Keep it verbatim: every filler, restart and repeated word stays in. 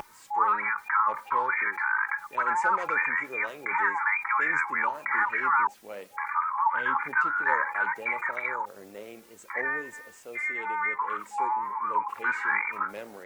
string of characters. Now, in some other computer languages, things do not behave this way. A particular identifier or name is always associated with a certain location in memory.